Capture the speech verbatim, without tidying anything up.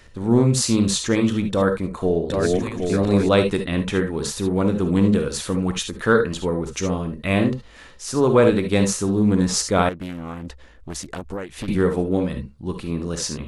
The room seemed strangely dark and cold. Dark and cold. The only light that entered was through one of the windows from which the curtains were withdrawn, and, silhouetted against the luminous sky beyond, was the upright figure of a woman, looking and listening.